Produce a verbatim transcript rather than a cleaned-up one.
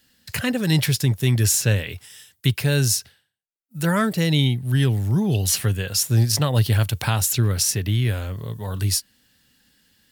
It's kind of an interesting thing to say because there aren't any real rules for this. It's not like you have to pass through a city, uh, or at least